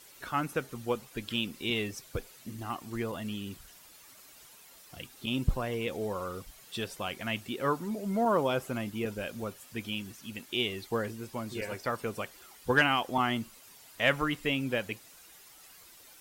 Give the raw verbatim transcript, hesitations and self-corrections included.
concept of what the game is, but not real any like gameplay or just like an idea, or more or less an idea that what the game is even is. Whereas this one's just yeah. like Starfield's like, we're gonna outline everything that the